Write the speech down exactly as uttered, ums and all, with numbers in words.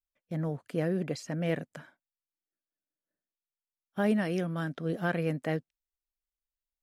ja nuuhkia yhdessä merta. Aina ilmaantui arjen täyttä